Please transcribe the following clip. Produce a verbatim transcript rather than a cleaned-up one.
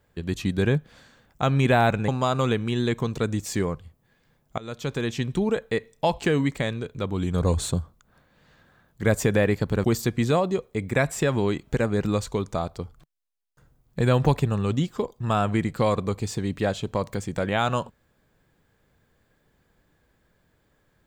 a decidere, ammirarne con mano le mille contraddizioni. Allacciate le cinture e occhio ai weekend da Bollino Rosso. Grazie ad Erika per questo episodio e grazie a voi per averlo ascoltato. È da un po' che non lo dico, ma vi ricordo che se vi piace Podcast Italiano